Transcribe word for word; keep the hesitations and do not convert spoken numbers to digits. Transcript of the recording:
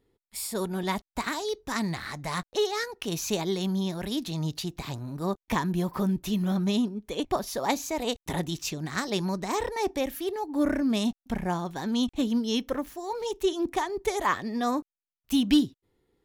Sono la Taipa Nada e anche se alle mie origini ci tengo, cambio continuamente. Posso essere tradizionale, moderna e perfino gourmet. Provami e i miei profumi ti incanteranno. T B